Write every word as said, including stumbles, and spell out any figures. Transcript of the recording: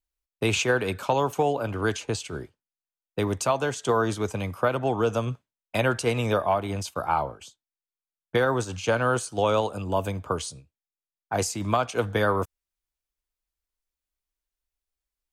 They shared a colorful and rich history. They would tell their stories with an incredible rhythm, entertaining their audience for hours. Bear was a generous, loyal, and loving person. I see much of Bear